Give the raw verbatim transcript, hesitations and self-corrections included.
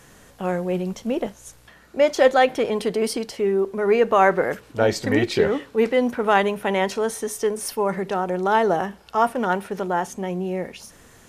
are waiting to meet us. Mitch, I'd like to introduce you to Maria Barber. Nice, nice to, to meet, meet you. you. We've been providing financial assistance for her daughter Lila, off and on for the last nine years.